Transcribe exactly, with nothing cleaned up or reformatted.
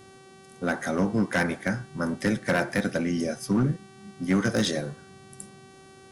La calor volcànica manté el cràter de l'illa Thule lliure de gel.